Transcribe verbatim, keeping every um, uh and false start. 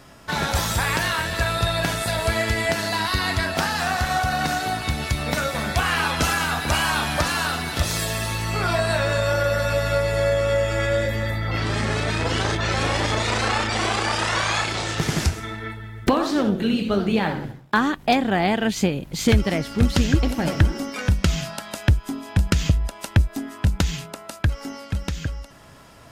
Posa un clip al dial. A R R C cent tres punt cinc F M.